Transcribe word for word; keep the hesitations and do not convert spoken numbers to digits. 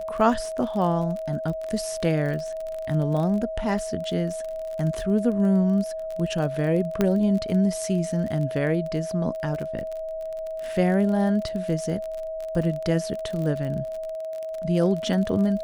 crossed the hall and up the stairs and along the passages and through the rooms, which are very brilliant in the season and very dismal out of it. Fairyland to visit, but a desert to live in. The old gentleman